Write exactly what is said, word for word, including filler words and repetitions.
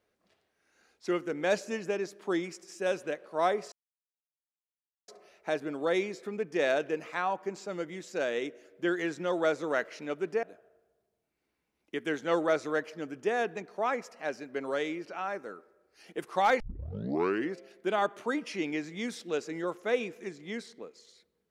So if the message that is preached says that Christ has been raised from the dead, then how can some of you say there is no resurrection of the dead? If there's no resurrection of the dead, then Christ hasn't been raised either. If Christ is raised, then our preaching is useless and your faith is useless.